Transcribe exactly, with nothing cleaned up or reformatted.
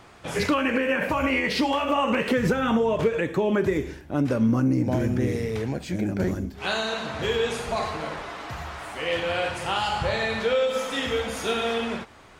It's going to be the funniest show ever because I'm all about the comedy and the money, money. baby. How much you can pay? And his partner, Finna Top and Stevenson.